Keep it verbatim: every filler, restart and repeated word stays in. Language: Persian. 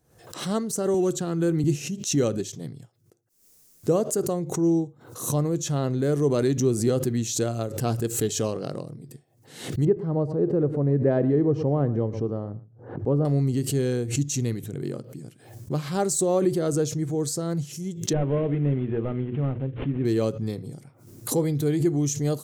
همسر اوبا چندلر میگه هیچ یادش نمیاد. دادستان کرو خانم چندلر رو برای جزئیات بیشتر تحت فشار قرار میده. میگه تماس‌های تلفنی دریایی با شما انجام شدن. بازم اون میگه که هیچی نمیتونه به یاد بیاره و هر سوالی که ازش میپرسن هیچ جوابی نمیده و میگه که من اصلا چیزی به یاد نمیارم. خب اینطوری که بوش میاد